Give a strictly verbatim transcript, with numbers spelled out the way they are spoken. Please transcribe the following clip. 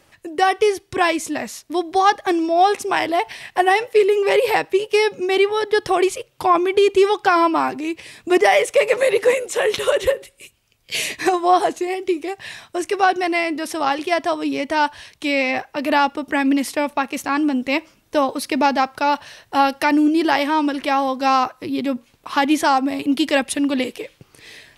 That is priceless. वो बहुत अनमोल smile है and I am feeling very happy कि मेरी वो जो थोड़ी सी कॉमेडी थी वो काम आ गई, बजाय इसके कि मेरी कोई इंसल्ट हो जाती। वो हंसे हैं, ठीक है। उसके बाद मैंने जो सवाल किया था वो ये था कि अगर आप प्राइम मिनिस्टर ऑफ पाकिस्तान बनते हैं तो उसके बाद आपका आ, कानूनी लाइहा अमल क्या होगा ये जो हाजी साहब हैं इनकी करप्शन को लेके।